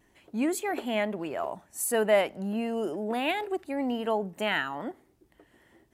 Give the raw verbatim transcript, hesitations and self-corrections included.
Use your hand wheel so that you land with your needle down